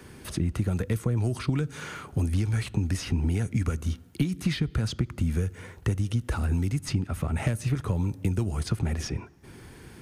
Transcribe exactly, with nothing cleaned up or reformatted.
Ethik an der F O M-Hochschule und wir möchten ein bisschen mehr über die ethische Perspektive der digitalen Medizin erfahren. Herzlich willkommen in The Voice of Medicine.